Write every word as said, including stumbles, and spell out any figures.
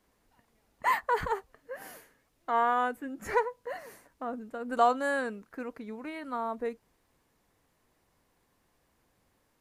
아, 진짜? 아, 진짜. 근데 나는 그렇게 요리나 베이킹